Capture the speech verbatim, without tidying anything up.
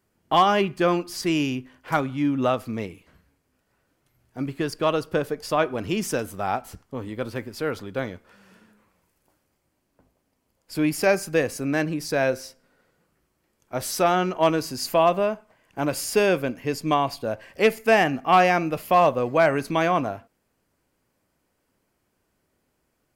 I don't see how you love me. And because God has perfect sight, when he says that, oh, you've got to take it seriously, don't you? So he says this, and then he says, a son honors his father, and a servant his master. If then I am the Father, where is my honor?